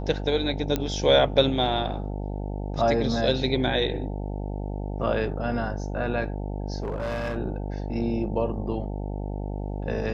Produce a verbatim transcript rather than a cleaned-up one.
تختبرنا كده، دوس شوية عبال ما تفتكر طيب السؤال اللي ماشي. جه معايا. طيب أنا هسألك سؤال في برضو آه،